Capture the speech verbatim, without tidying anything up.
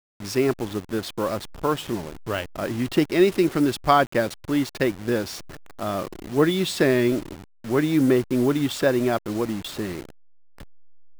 examples of this for us personally. Right. Uh, you take anything from this podcast, please take this. Uh, what are you saying? What are you making? What are you setting up? And what are you seeing?